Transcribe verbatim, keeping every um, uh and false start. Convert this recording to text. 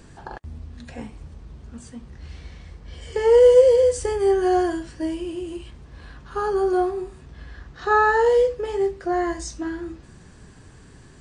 Okay, I'll sing. Isn't it lovely, all alone, heart made of glass mouth.